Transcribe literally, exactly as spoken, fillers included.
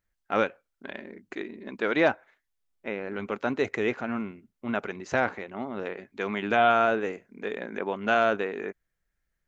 A ver, eh, que en teoría eh, lo importante es que dejan un, un aprendizaje, ¿no? De, de humildad, de, de- de bondad, de,